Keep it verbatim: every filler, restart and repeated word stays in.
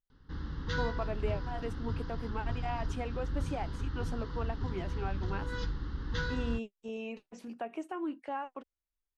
Como para el Día de Madres, como que toquen mariachi, algo especial, ¿sí? No solo como la comida, sino algo más. Y, y resulta que está muy caro